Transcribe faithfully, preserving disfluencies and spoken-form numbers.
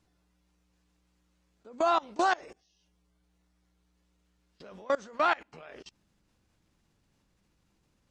the wrong place. So where's the right place?